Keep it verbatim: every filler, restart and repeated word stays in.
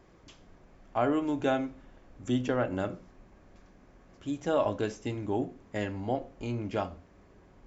Arumugam Vijiaratnam Peter Augustine Goh and Mok Ying Jang